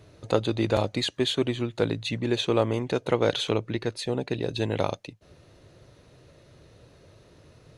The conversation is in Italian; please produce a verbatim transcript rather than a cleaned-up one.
Il salvataggio dei dati spesso risulta leggibile solamente attraverso l'applicazione che li ha generati.